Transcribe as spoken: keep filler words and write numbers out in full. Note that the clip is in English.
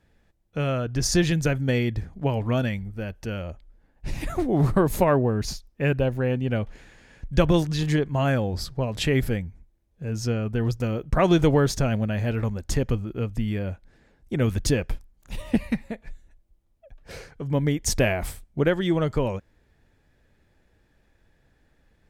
uh, decisions I've made while running that uh, were far worse. And I've ran, you know, double-digit miles while chafing. As uh, there was the probably the worst time when I had it on the tip of the, of the uh, you know, the tip of my meat staff, whatever you want to call it.